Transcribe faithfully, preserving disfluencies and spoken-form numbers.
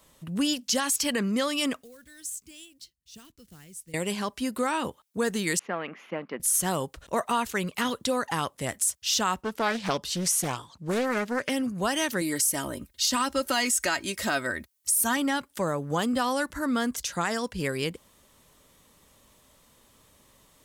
We just hit a million orders stage. Shopify's there to help you grow. Whether you're selling scented soap or offering outdoor outfits, Shopify helps you sell. Wherever and whatever you're selling, Shopify's got you covered. Sign up for a one dollar per month trial period